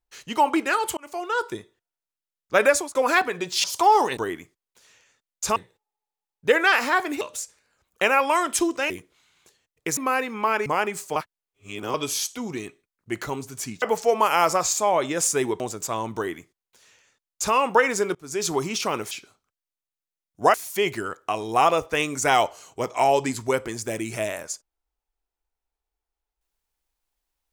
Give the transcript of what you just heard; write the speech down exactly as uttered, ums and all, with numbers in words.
You're going to be down twenty-four nothing. Like, that's what's going to happen. The scoring, Brady. They're not having hiccups. And I learned two things. It's mighty, mighty, mighty fuck. You know, the student becomes the teacher. Right before my eyes, I saw it yesterday with Tom Brady. Tom Brady's in the position where he's trying to right figure a lot of things out with all these weapons that he has.